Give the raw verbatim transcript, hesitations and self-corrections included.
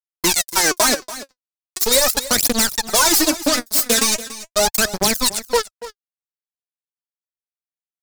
So we asked the question, why is it important to study uh, why is it important